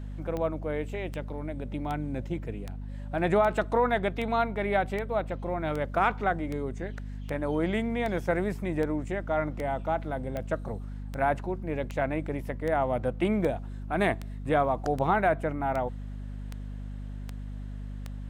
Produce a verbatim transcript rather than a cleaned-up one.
કરવાનું કહે છે એ ચક્રોને ગતિમાન નથી કર્યા. અને જો આ ચક્રોને ગતિમાન કર્યા છે તો આ ચક્રોને હવે કાટ લાગી ગયો છે. તેને ઓઇલિંગની અને સર્વિસની જરૂર છે, કારણ કે આ કાટ લાગેલા ચક્રો રાજકોટની રક્ષા નહીં કરી શકે. આવા ધતિંગા અને જે આવા કૌભાંડ આચરનારાઓ